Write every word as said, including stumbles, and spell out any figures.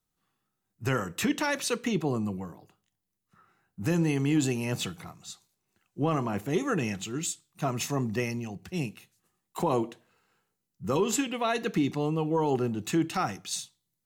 There are two types of people in the world. Then the amusing answer comes. One of my favorite answers comes from Daniel Pink. Quote, those who divide the people in the world into two types